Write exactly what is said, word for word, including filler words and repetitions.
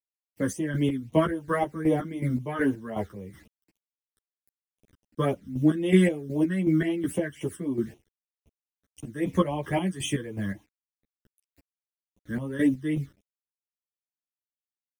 Because here I'm eating buttered broccoli, I'm eating buttered broccoli. But when they when they manufacture food, they put all kinds of shit in there. You know, they they